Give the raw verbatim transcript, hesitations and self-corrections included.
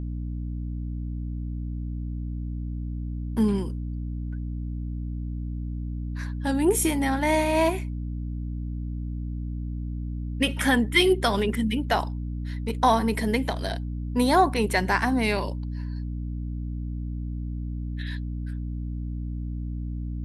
嗯，很明显了嘞，你肯定懂，你肯定懂，你哦，你肯定懂的。你要我跟你讲答案没有？